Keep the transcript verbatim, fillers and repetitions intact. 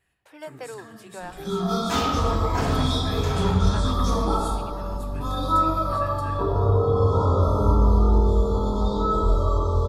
플랜대로 움직여야 하는